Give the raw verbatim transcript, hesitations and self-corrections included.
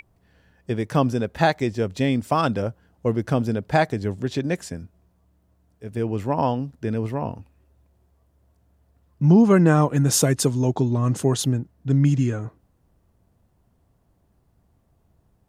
if it comes in a package of Jane Fonda or if it comes in a package of Richard Nixon. If it was wrong, then it was wrong. Move are now in the sights of local law enforcement, the media,